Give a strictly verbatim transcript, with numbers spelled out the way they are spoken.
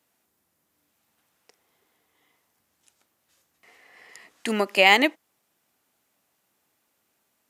Du må gerne